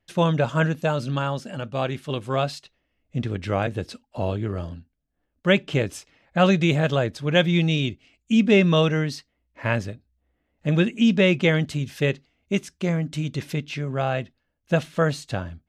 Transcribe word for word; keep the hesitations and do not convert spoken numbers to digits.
transformed one hundred thousand miles and a body full of rust into a drive that's all your own. Brake kits, L E D headlights, whatever you need, eBay Motors has it. And with eBay Guaranteed Fit, it's guaranteed to fit your ride the first time.